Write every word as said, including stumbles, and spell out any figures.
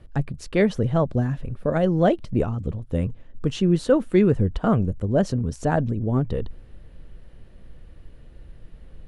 I could scarcely help laughing, for I liked the odd little thing, but she was so free with her tongue that the lesson was sadly wanted.